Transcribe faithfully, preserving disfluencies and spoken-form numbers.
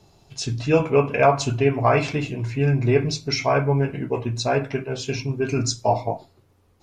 Zitiert wird er zudem reichlich in vielen Lebensbeschreibungen über die zeitgenössischen Wittelsbacher.